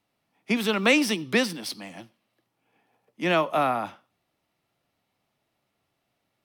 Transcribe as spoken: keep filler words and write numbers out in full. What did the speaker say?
He was an amazing businessman. You know, uh,